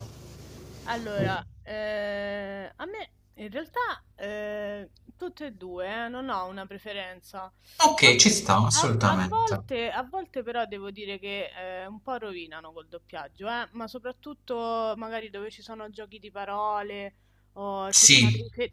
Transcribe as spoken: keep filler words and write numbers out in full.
Allora, eh, a me in realtà eh, tutte e due, eh, non ho una preferenza. A, Ok, ci sta, a- a assolutamente. volte, a volte però devo dire che eh, un po' rovinano col doppiaggio, eh, ma soprattutto magari dove ci sono giochi di parole o ci sono dei, Sì, fe-